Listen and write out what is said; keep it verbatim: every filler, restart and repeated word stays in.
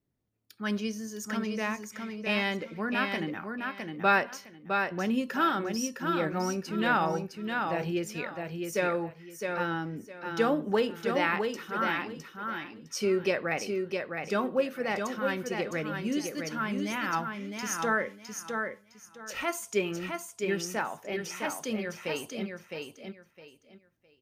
when Jesus is coming, Jesus back, is coming back, and we're not going to know. We're not going to know. But but when he comes, when he comes, we are going to know, going to know that he is here. That he is so, here. So um, um, don't wait for don't that wait time, for that time to get ready. To get ready. Don't wait for that don't time to get ready. Use the time now to start to start testing testing yourself and testing your faith and your faith and your faith and your